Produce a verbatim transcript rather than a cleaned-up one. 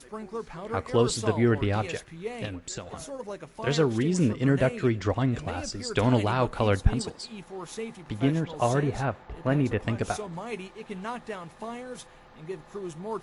How close is the viewer to the object? And so on. There's a reason the introductory drawing classes don't allow colored pencils. Beginners already have plenty to think about.